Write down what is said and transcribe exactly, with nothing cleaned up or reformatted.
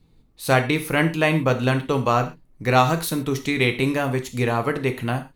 ਸਾਡੀ front line ਬਦਲਣ ਤੋਂ ਬਾਅਦ ਗ੍ਰਾਹਕ ਸੰਤੁਸ਼ਟੀ ਰੇਟਿੰਗਾਂ ਵਿੱਚ ਗਿਰਾਵਟ ਦੇਖਣਾ